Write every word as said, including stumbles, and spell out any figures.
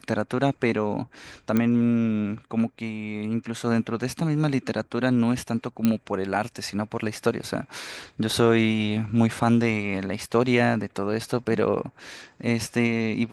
literatura, pero también como que incluso dentro de esta misma literatura no es tanto como por el arte, sino por la historia. O sea, yo soy muy fan de la historia, de todo esto, pero este, y